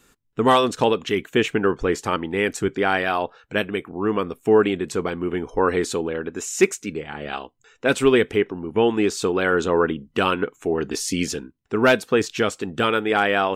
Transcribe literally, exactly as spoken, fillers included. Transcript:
The Marlins called up Jake Fishman to replace Tommy Nance with the I L, but had to make room on the forty and did so by moving Jorge Soler to the sixty-day I L. That's really a paper move only, as Soler is already done for the season. The Reds placed Justin Dunn on the I L.